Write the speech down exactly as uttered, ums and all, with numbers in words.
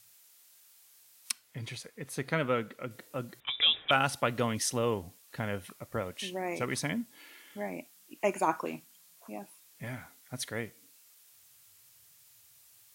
Interesting. It's a kind of a, a, a fast by going slow kind of approach. Right. Is that what you're saying? Right. Exactly. Yes. Yeah, that's great.